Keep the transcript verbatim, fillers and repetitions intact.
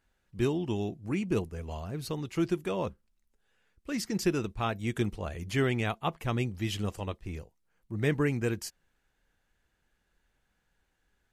build or rebuild their lives on the truth of God. Please consider the part you can play during our upcoming Visionathon appeal, remembering that it's